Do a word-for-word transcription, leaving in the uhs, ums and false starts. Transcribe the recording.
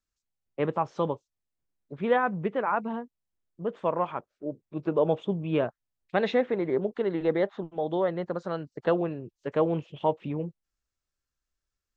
هي بتعصبك، وفي لعب بتلعبها بتفرحك وبتبقى مبسوط بيها. فانا شايف ان ممكن الايجابيات في الموضوع ان انت مثلا تكون تكون صحاب فيهم،